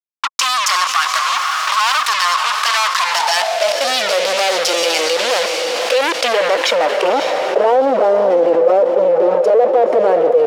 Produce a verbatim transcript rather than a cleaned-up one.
ಈ ಜಲಪಾತವು ಭಾರತದ ಉತ್ತರಾಖಂಡದ ಟೆಹರಿ ಗಢವಾಲ್ ಜಿಲ್ಲೆಯಲ್ಲಿರುವ ಕೆಂಪಿಯ ದಕ್ಷಿಣಕ್ಕೆ ರಾಮ್ಗಾಂವ್ನಲ್ಲಿರುವ ಒಂದು ಜಲಪಾತವಾಗಿದೆ.